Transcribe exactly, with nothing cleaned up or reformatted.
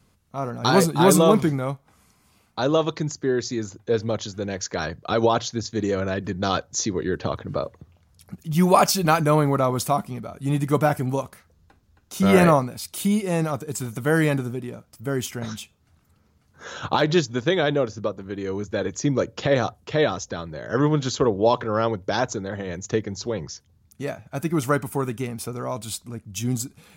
I don't know. He wasn't, I, he wasn't love, limping though. I love a conspiracy as as much as the next guy. I watched this video and I did not see what you were talking about. You watched it not knowing what I was talking about. You need to go back and look. Key All in right. on this. Key in. On th- it's at the very end of the video. It's very strange. I just the thing I noticed about the video was that it seemed like chaos, chaos down there. Everyone's just sort of walking around with bats in their hands, taking swings. Yeah, I think it was right before the game, so they're all just like June's.